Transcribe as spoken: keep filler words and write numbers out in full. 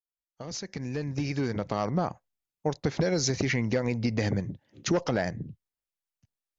ɣas akken llan d igduden at ɣerma, ur ṭṭifen ara sdat icenga i d-idehmen, ttwaqelɛen.